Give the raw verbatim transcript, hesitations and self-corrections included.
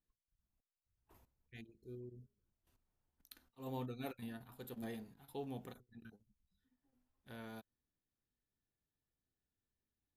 kayak gitu. Kalau mau dengar nih ya, aku cobain. Aku mau perkenalkan.